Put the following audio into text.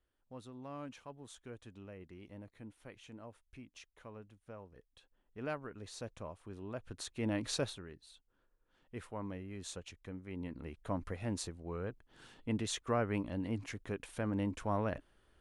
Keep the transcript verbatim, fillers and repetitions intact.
was a large hobble-skirted lady in a confection of peach-coloured velvet, elaborately set off with leopard skin accessories, if one may use such a conveniently comprehensive word in describing an intricate feminine toilette.